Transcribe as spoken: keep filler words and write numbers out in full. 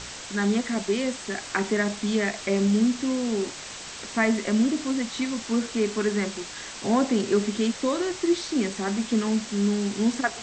Na minha cabeça, a terapia é muito faz é muito positivo porque, por exemplo, ontem eu fiquei toda tristinha, sabe? Que não, não, não sabia